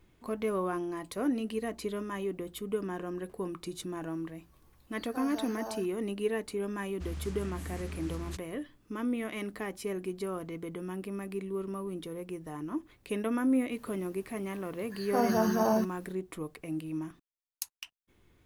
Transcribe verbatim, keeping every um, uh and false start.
Kodewo wang' ng'ato nigi ratiro mar yudo chudo maromre kuom tich maromre. Ng'ato ka ng'ato matiyo nigi ratiro mar yudo chudo makare kendo maber, mamiyo en kaachiel gi joode bedo mangima gi luor mowinjore gi dhano, kendo mamiyo ikonyogi kanyalore gi yore mamoko mag ritruok e ngima.